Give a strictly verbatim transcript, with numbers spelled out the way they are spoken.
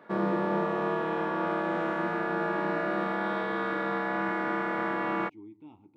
જોઈતા હતા.